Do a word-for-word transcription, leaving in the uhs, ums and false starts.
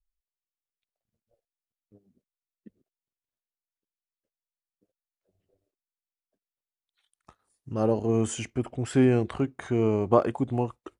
Alors, heu, si je peux te conseiller un truc, heu, bah, écoute, moi